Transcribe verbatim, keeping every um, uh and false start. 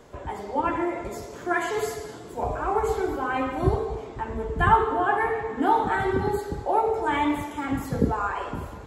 as water is precious for our survival, and without water, no animals or plants can survive.